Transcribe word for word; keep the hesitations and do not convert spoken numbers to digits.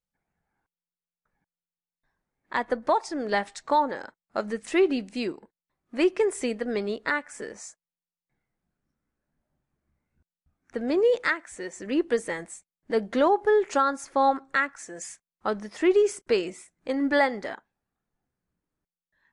At the bottom left corner of the three D view, we can see the mini-axis. The mini-axis represents the global transform axis of the three D space in Blender.